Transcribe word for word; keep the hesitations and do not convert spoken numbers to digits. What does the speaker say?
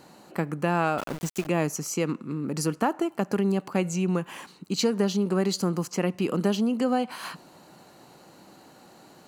когда достигаются все результаты, которые необходимы, и человек даже не говорит, что он был в терапии, он даже не говорит...